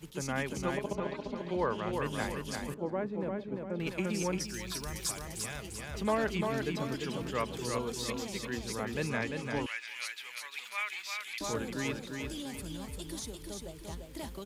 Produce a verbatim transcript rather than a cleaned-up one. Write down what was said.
Tonight, tonight, or around midnight, or rising up to only eighty-one degrees around five p m Tomorrow evening, the temperature will drop to below sixty degrees around midnight, midnight, four degrees.